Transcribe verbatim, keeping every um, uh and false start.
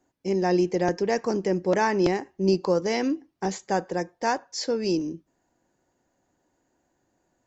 En la literatura contemporània, Nicodem ha estat tractat sovint.